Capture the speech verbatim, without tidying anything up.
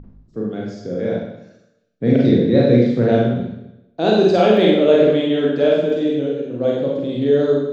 From Mexico, yeah. Thank you. Yeah, thank you for having me. And the timing, like, I mean, you're definitely in the, in the right company here.